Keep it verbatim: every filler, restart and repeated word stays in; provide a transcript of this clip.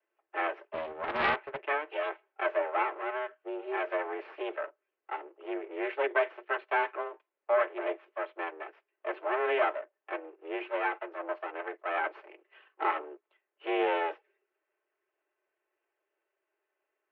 as a runner after the catch, yeah. as a route runner, mm-hmm. as a receiver. Um, he usually breaks the first tackle or he makes the first man miss. It's one or the other, and usually happens almost on every play I've seen. Um, he is